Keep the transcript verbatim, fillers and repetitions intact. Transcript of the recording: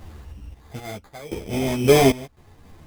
Okay, and then